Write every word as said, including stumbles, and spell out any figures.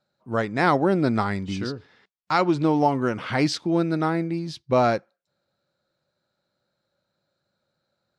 right now. We're in the nineties. Sure. I was no longer in high school in the nineties, but